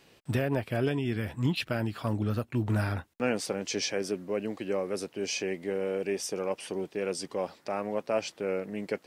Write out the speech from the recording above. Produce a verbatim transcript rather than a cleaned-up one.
De ennek ellenére nincs pánik hangulat a klubnál. Nagyon szerencsés helyzetben vagyunk, ugye a vezetőség részéről abszolút érezzük a támogatást. Minket